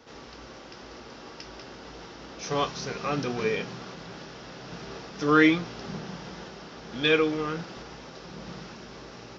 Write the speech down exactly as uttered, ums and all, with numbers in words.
trunks and underwear. Three, middle one,